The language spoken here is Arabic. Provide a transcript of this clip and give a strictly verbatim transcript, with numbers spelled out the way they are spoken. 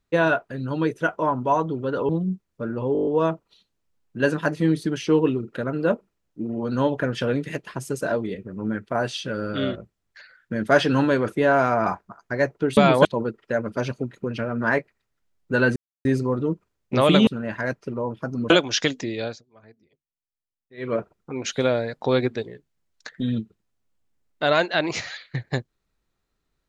هي ان هم يترقوا عن بعض وبداوا، فاللي هو لازم حد فيهم يسيب الشغل والكلام ده، وان هم كانوا شغالين في حته حساسه قوي، يعني ان هم ما ينفعش امم ما ينفعش ان هم يبقى فيها حاجات بيرسونال بقى مرتبط بتاع، ما ينفعش اخوك يكون شغال معاك، ده لذيذ برضو. انا اقول لك وفي يعني حاجات اللي هو حد اقول مر... لك مشكلتي يا اسف مع هدي. ايه بقى؟ المشكله قويه جدا يعني. امم انا عن... يعني